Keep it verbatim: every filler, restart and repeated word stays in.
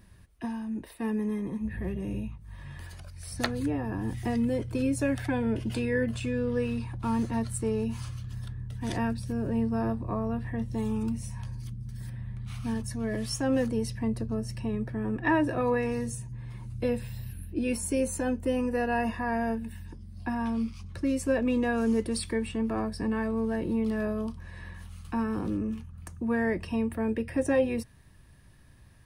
um, feminine and pretty. So yeah, and th these are from Dear Julie on Etsy. I absolutely love all of her things. That's where some of these printables came from. As always, if you see something that I have, um, please let me know in the description box and I will let you know um, where it came from, because I use